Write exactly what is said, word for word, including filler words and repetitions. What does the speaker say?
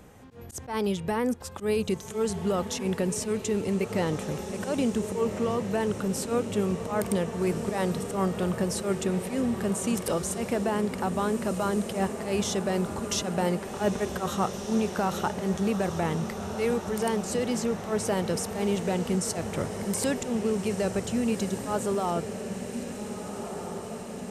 Spanish banks created first blockchain consortium in the country. According to Folklore Bank Consortium, partnered with Grant Thornton Consortium Film, consists of Seca Bank, Abanca Bankia, CaixaBank, Cutxabank, Ibercaja, Unicaja and Liberbank. They represent thirty-three percent of Spanish banking sector. Consortium will give the opportunity to puzzle out